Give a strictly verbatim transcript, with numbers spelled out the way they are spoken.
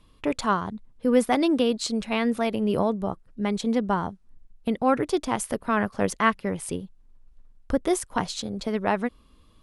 Doctor Todd, who was then engaged in translating the old book mentioned above, in order to test the chronicler's accuracy, put this question to the Reverend